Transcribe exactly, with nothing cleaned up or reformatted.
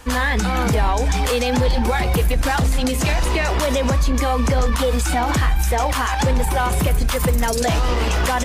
Nine. Yo, it ain't really work if you're proud. See me skirt, skirt with it, watching go, go, getting so hot, so hot. When the sauce gets to dripping, now lick. Gotta